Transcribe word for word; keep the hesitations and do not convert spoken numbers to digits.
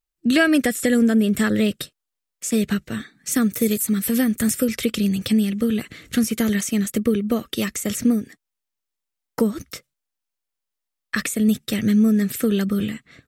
Glöm inte att ställa undan din tallrik, säger pappa, samtidigt som han förväntansfullt trycker in en kanelbulle från sitt allra senaste bullbak i Axels mun. Gott? Axel nickar med munnen full av bulle